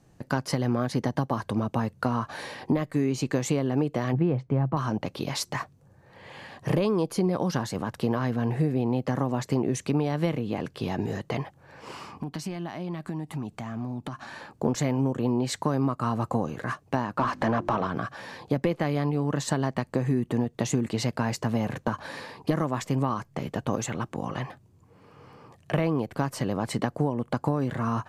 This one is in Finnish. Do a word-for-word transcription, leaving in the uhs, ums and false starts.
katselemaan sitä tapahtumapaikkaa, näkyisikö siellä mitään viestiä pahantekijästä. Rengit sinne osasivatkin aivan hyvin niitä rovastin yskimiä verijälkiä myöten, mutta siellä ei näkynyt mitään muuta kuin sen nurin niskoin makaava koira, pää kahtena palana, ja petäjän juuressa lätäkkö hyytynyttä sylkisekaista verta ja rovastin vaatteita toisella puolen. Rengit katselivat sitä kuollutta koiraa